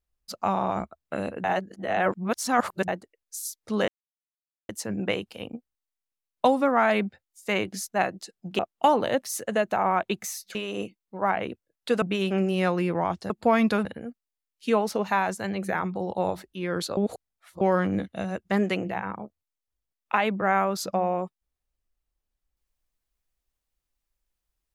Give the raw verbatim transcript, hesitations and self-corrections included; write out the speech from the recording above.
are uh, that their roots are that split in baking. Overripe figs that get olives that are extremely ripe to the being nearly rotten. The point of it, he also has an example of ears of corn uh, bending down, eyebrows of